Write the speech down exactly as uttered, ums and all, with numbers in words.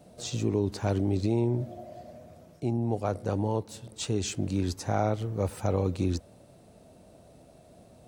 چی جلوتر میریم این مقدمات چشمگیرتر و فراگیرتر